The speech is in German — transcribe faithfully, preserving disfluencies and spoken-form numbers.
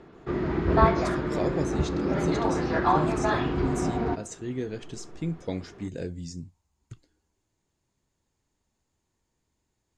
Aus Verbrauchersicht hat sich das Herkunftslandprinzip als regelrechtes Ping-Pong-Spiel erwiesen.